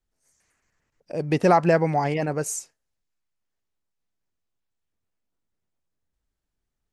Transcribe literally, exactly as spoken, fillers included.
بتلعب لعبة معينة بس؟